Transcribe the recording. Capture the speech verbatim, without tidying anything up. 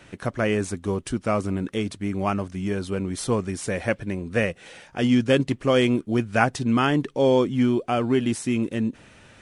a couple of years ago, two thousand eight being one of the years when we saw this uh, happening there. Are you then deploying with that in mind, or you are really seeing an